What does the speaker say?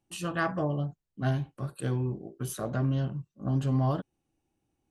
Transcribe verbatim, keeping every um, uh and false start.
de jogar bola, né? Porque o, o pessoal da minha, onde eu moro,